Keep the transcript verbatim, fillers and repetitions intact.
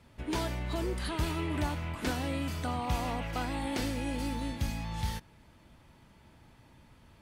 หมดหนทางรักใครต่อไป